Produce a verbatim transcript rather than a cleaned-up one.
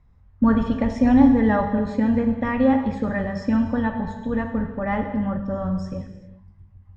Modificaciones de la oclusión dentaria y su relación con la postura corporal en ortodoncia.